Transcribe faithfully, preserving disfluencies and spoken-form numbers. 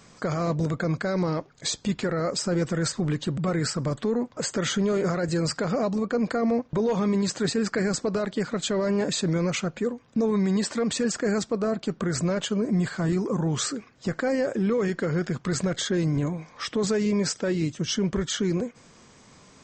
аблвыканкама спикера Совета Республики Бориса Батуру, старшынёй Гарадзенскага аблвыканкаму, былога міністра сельскай гаспадаркі і харчавання Семёна Шапіру. Новым міністрам сельскай гаспадаркі прызначаны Михаил Русы. Якая логіка гэтых прызначэнняў? Што за імі стаіць? У чым прычыны?